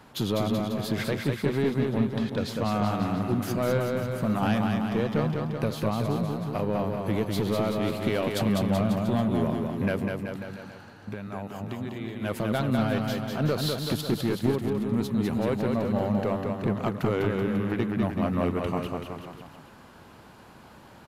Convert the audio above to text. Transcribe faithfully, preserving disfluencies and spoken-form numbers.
zu sagen, es ist schrecklich gewesen und das war ein Unfall von einem Täter, das war so, aber jetzt zu sagen, ich gehe auch zum normalen Zusammenleben, never, never, never. Denn auch Dinge, die in der Vergangenheit anders diskutiert wurden, müssen wir heute nochmal unter dem aktuellen Blick nochmal neu betrachten.